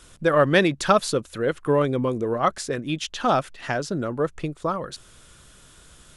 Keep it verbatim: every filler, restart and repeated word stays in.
There are many tufts of thrift growing among the rocks, and each tuft has a number of pink flowers.